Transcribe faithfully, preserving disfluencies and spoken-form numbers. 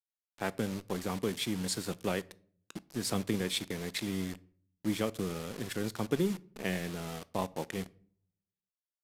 happen. For example, if she misses a flight, it's something that she can actually reach out to the insurance company and uh, file for claim.